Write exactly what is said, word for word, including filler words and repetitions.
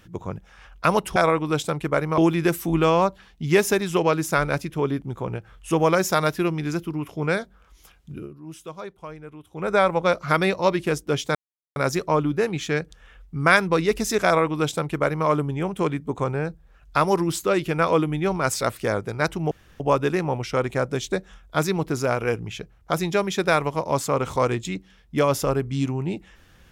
بکنه. اما تو قرار گذاشتم که برای ما تولید فولاد یه سری زباله صنعتی تولید میکنه، زباله‌های صنعتی رو میریزه تو رودخونه، روستاهای پایین رودخونه در واقع همه آبی که داشتن از این آلوده میشه. من با یه کسی قرار گذاشتم که برای ما آلومینیوم تولید بکنه، اما روستایی که نه آلومینیوم مصرف کرده نه تو مبادله ما مشارکت داشته از این متضرر میشه. پس اینجا میشه در واقع آثار خارجی یا آثار بیرونی